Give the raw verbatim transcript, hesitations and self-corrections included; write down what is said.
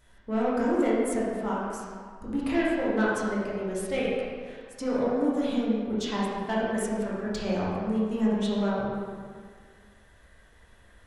Well, go then, said the fox, but be careful not to make any mistake. Steal only the hen which has the feather missing from her tail, and leave the others alone.